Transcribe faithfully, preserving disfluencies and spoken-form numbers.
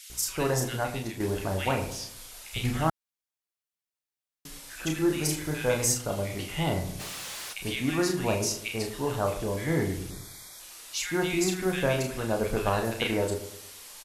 Soda has nothing to do with my weight. If you can't, could you at least refer me to someone who can? If you lose weight, it will help your mood. She refused to refer me to another provider for the other